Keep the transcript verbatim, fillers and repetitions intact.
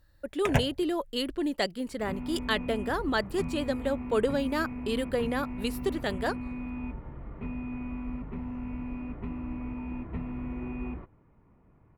బోట్లు నీటిలో ఈడ్పుని తగ్గించడానికి అడ్డంగా మధ్యచ్ఛేదంలో పొడవైన, ఇరుకైన, విస్తృతంగా